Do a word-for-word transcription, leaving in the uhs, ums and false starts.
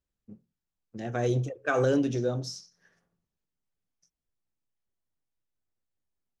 né? Vai intercalando, digamos.